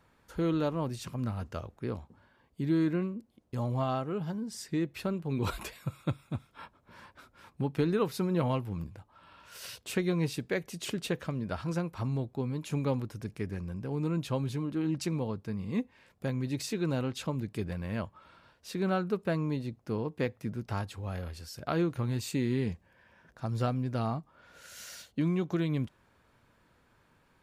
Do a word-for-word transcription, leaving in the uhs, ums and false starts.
토요일 날은 어디 잠깐 나갔다 왔고요. 일요일은 영화를 한 세 편 본 것 같아요. 뭐 별일 없으면 영화를 봅니다. 최경혜 씨 백티 출첵합니다. 항상 밥 먹고 오면 중간부터 듣게 됐는데 오늘은 점심을 좀 일찍 먹었더니 백뮤직 시그널을 처음 듣게 되네요. 시그널도 백뮤직도 백티도 다 좋아요 하셨어요. 아유 경혜 씨 감사합니다. 육육구육 님